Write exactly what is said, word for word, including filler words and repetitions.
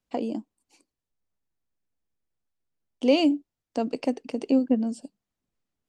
حقيقة. ليه؟ طب كانت كانت ايه وجهة نظرك؟